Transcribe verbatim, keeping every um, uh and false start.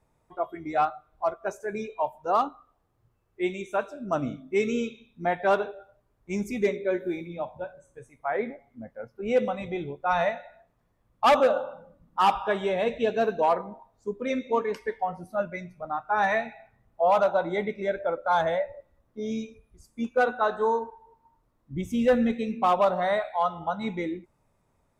of India or custody of the any such money, any matter incidental to any of the specified matters. तो ये money bill होता है। अब आपका ये है कि अगर गवर्नमेंट सुप्रीम कोर्ट इस पे कॉन्स्टिट्यूशनल बेंच बनाता है और अगर ये डिक्लेयर करता है कि स्पीकर का जो डिसीजन मेकिंग पावर है ऑन मनी बिल